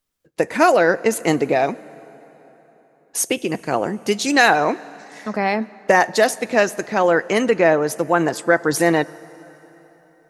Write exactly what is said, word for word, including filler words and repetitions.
The color is indigo. Speaking of color, did you know okay. that just because the color indigo is the one that's represented